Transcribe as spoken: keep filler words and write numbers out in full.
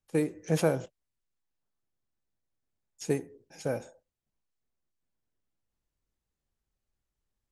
Sí, esa es. Sí, esa es.